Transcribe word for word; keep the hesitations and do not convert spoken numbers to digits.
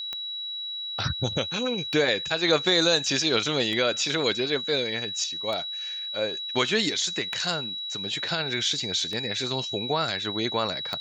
对，他这个悖论其实有这么一个，其实我觉得这个悖论也很奇怪，呃，我觉得也是得看怎么去看这个事情的时间点，是从宏观还是微观来看。